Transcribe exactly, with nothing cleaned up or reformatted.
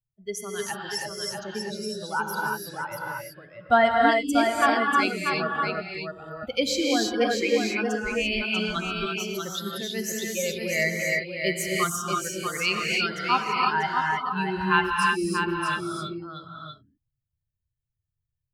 this on that episode, which I think was the last one, the last one. But we did have a great doorbell. The issue was initially you have to pay a monthly subscription service to get it where it's constantly recording, and on top of that, you have to have